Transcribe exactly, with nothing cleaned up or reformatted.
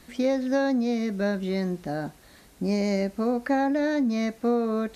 Jest do nieba wzięta, nie pokala, nie poczęta.